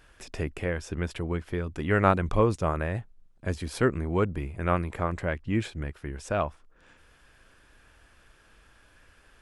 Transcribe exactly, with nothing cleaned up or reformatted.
"To take care," said Mister Wickfield, "that you're not imposed on, eh? As you certainly would be, and on any contract you should make for yourself."